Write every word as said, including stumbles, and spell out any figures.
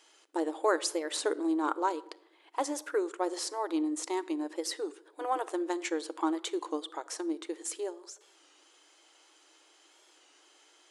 By the horse they are certainly not liked, as is proved by the snorting and stamping of his hoof when one of them ventures upon a too close proximity to his heels.